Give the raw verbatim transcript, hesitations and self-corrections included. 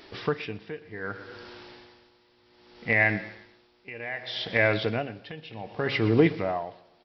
friction fit here, and it acts as an unintentional pressure relief valve